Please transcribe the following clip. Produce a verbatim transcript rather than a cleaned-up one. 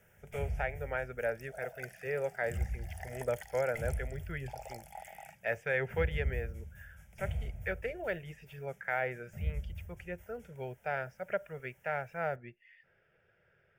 eu tô saindo mais do Brasil, quero conhecer locais, assim, tipo, mundo afora, né? Eu tenho muito isso, assim, essa euforia mesmo. Só que eu tenho uma lista de locais, assim, que, tipo, eu queria tanto voltar, só pra aproveitar, sabe?